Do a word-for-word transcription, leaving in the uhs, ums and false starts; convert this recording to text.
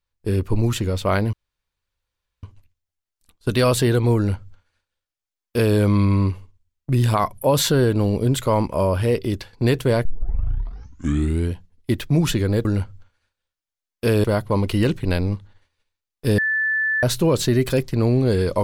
øh, på musikers vegne. Så det er også et af målene. Øhm, vi har også nogle ønsker om at have et netværk, øh, et musikernetværk, øh, hvor man kan hjælpe hinanden. Øh, der er stort set ikke rigtig nogen øh,